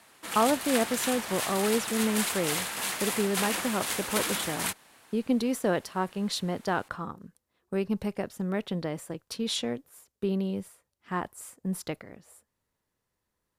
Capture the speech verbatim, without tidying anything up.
All of the episodes will always remain free, but if you would like to help support the show, you can do so at talking schmidt dot com, where you can pick up some merchandise like t-shirts, beanies, hats, and stickers.